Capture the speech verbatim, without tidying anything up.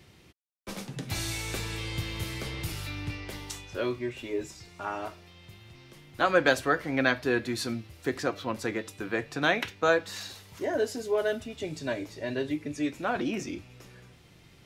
So here she is. Uh, not my best work. I'm gonna have to do some fix-ups once I get to the Vic tonight, but yeah, this is what I'm teaching tonight, and as you can see, it's not easy.